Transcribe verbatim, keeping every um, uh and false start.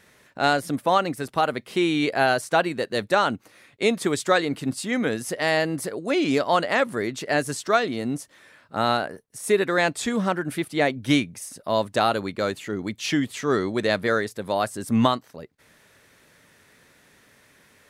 uh, some findings as part of a key uh, study that they've done into Australian consumers. And we, on average, as Australians, Uh, sit at around two hundred fifty-eight gigs of data we go through, we chew through with our various devices monthly.